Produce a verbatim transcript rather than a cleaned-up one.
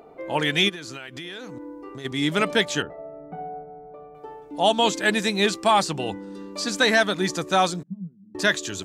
All you need is an idea, maybe even a picture. Almost anything is possible, since they have at least a thousand textures